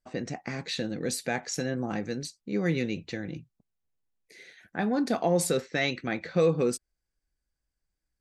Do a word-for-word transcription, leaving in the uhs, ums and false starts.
into action that respects and enlivens your unique journey. I want to also thank my co-host